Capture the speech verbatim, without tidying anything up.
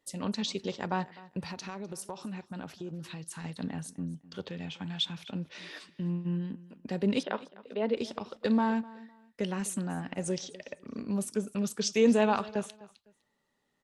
bisschen unterschiedlich, aber ein paar Tage bis Wochen hat man auf jeden Fall Zeit im ersten Drittel der Schwangerschaft. Und mm, da bin ich auch, werde ich auch immer gelassener. Also ich äh, muss, ges- muss gestehen selber auch, dass